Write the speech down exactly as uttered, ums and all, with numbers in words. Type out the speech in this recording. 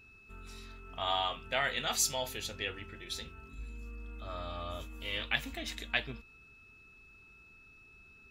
Um, there are enough small fish that they are reproducing. Uh, and I think I, should, I can